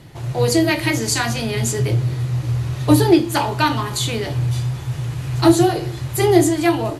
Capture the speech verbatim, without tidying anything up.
我现在开始相信延时点。我说你早干嘛去的？啊，所以真的是让我